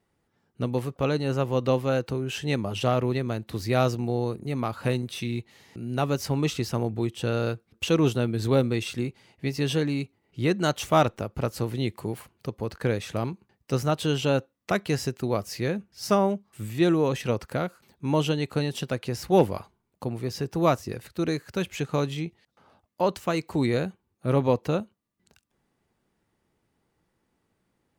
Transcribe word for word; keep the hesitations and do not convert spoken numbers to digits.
No bo wypalenie zawodowe to już nie ma żaru, nie ma entuzjazmu, nie ma chęci, nawet są myśli samobójcze, przeróżne złe myśli, więc jeżeli jedna czwarta pracowników, to podkreślam, to znaczy, że takie sytuacje są w wielu ośrodkach, może niekoniecznie takie słowa, tylko mówię sytuacje, w których ktoś przychodzi, odfajkuje robotę,